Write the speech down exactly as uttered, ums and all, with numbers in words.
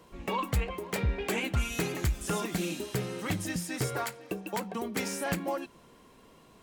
Okay, baby, it's okay. Pretty sister, oh don't be sad,